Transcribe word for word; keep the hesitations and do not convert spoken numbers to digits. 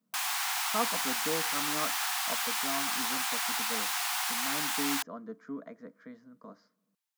Half of the dough coming out of the ground isn't profitable. The mine based on the true extraction cost.